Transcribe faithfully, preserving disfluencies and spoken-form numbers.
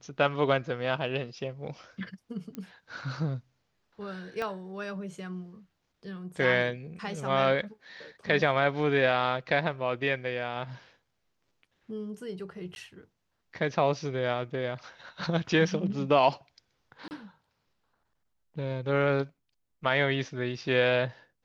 这但不管怎么样还是很羡慕。我要我也会羡慕这种家里开小卖部开小卖部的呀，开汉堡店的呀，嗯，自己就可以吃。开超市的呀，对呀，坚守之道。对，都是蛮有意思的一些